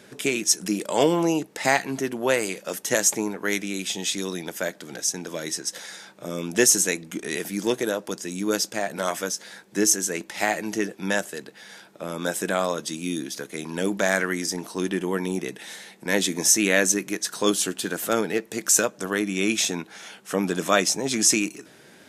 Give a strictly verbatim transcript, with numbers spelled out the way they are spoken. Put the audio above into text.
It's the only patented way of testing radiation shielding effectiveness in devices. Um, this is a, if you look it up with the U S Patent Office, this is a patented method, uh, methodology used. Okay, no batteries included or needed. And as you can see, as it gets closer to the phone, it picks up the radiation from the device. And as you can see,